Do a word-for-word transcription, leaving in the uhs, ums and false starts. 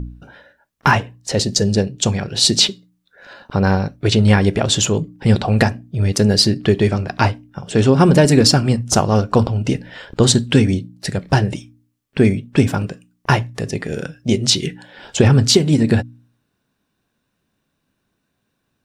爱才是真正重要的事情。好，那维吉尼亚也表示说很有同感，因为真的是对对方的爱。好，所以说他们在这个上面找到的共同点，都是对于这个伴侣，对于对方的爱的这个连结，所以他们建立这个